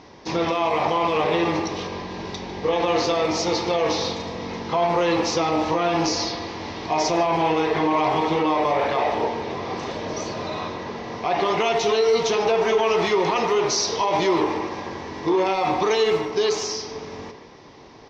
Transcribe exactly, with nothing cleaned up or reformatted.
Bismillahirrahmanirrahim. Brothers and sisters, comrades and friends, Assalamu alaikum wa rahmatullahi wa barakatuh. I congratulate each and every one of you, hundreds of you, who have braved this